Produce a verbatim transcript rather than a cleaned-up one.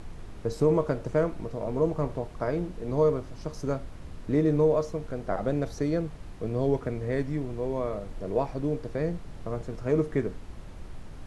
بس هما كان تفاهم، عمرهم ما كانوا متوقعين ان هو يبقى الشخص ده. ليه؟ لان هو اصلا كان تعبان نفسيا، وان هو كان هادي، وان هو كان لوحده، انت فاهم، فما كانش متخيله في كده.